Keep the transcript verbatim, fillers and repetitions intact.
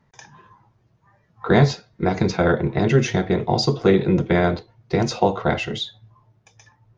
Grant McEntire and Andrew Champion also played in the band Dancehall Crashers.